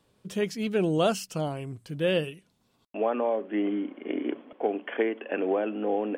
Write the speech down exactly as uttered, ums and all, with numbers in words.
It takes even less time today. One of the concrete and well-known